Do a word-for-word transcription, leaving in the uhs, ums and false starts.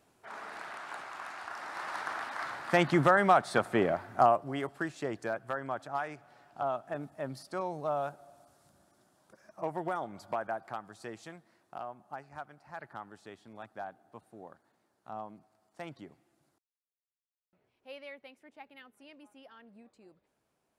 Thank you very much, Sophia. Uh, we appreciate that very much. I uh, am, am still uh, overwhelmed by that conversation. Um, I haven't had a conversation like that before. Um, thank you. Hey there, thanks for checking out C N B C on YouTube.